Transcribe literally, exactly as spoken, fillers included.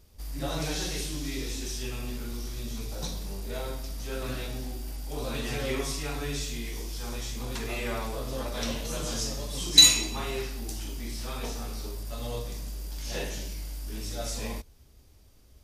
나는 lasciate subire se non mi produce in giunta. Я делаю nejaké rozsiahlejší, obsiahlejší materiál, vrátanie súpisu majetku, súpis zamestnancov, všetkých.